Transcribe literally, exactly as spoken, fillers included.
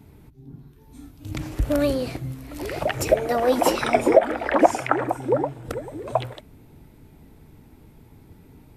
Ой, давайте.